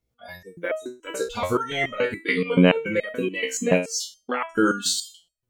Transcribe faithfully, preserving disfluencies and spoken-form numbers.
I think that's a, that's a tougher game, but I think they can win that. Then they got the Knicks, Nets, Raptors,